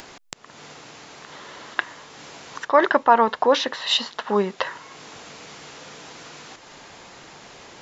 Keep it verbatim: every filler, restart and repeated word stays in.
сколько пород кошек существует